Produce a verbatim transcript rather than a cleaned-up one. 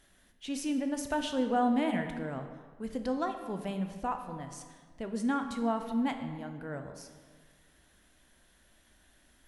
She seemed an especially well-mannered girl, with a delightful vein of thoughtfulness that was not too often met in young girls.